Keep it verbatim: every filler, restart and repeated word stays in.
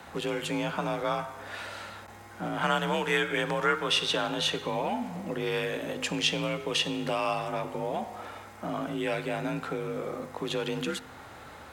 구절 중에 하나가 하나님은 우리의 외모를 보시지 않으시고 우리의 중심을 보신다라고 이야기하는 그 구절인 줄